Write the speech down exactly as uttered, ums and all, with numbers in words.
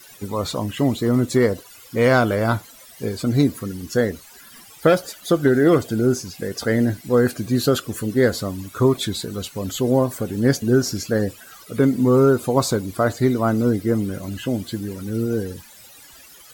vores organisationsevne til at lære og lære øh, sådan helt fundamentalt. Først så blev det øverste ledelseslag træne, hvorefter de så skulle fungere som coaches eller sponsorer for det næste ledelseslag, og den måde fortsatte vi faktisk hele vejen ned igennem organisationen, til vi var nede